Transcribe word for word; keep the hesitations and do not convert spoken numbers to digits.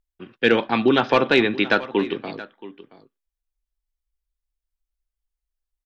però amb una forta identitat cultural.